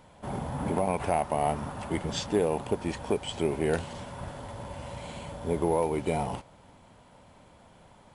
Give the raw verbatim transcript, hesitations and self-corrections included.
the vinyl top on, so we can still put these clips through here. They go all the way down.